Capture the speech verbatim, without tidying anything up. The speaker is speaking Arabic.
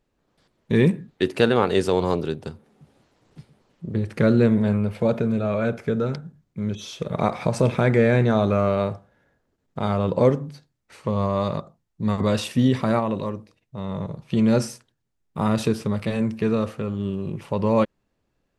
ايه. بيتكلم عن ايه ذا مية ده؟ بيتكلم ان في وقت من الاوقات كده، مش ع- حصل حاجة يعني على على الارض، فما بقاش فيه حياة على الارض. آه، في ناس عاشت في مكان كده في الفضاء،